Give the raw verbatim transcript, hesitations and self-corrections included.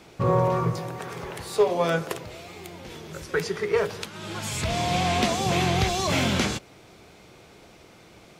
So uh, that's basically it.